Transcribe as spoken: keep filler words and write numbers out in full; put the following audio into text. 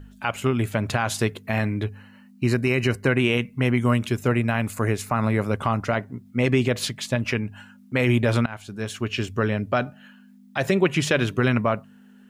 absolutely fantastic. And he's at the age of thirty-eight, maybe going to thirty-nine for his final year of the contract. Maybe he gets extension. Maybe he doesn't after this, which is brilliant. But I think what you said is brilliant about